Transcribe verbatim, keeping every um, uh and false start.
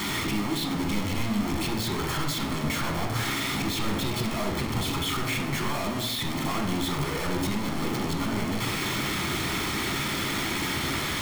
If you recently began hanging with kids who are constantly in trouble, you start taking other people's prescription drugs, he argues over everything and labels and everything.